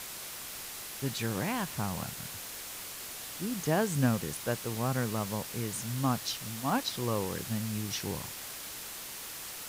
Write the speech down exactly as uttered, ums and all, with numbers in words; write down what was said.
The giraffe, however, he does notice that the water level is much, much lower than usual.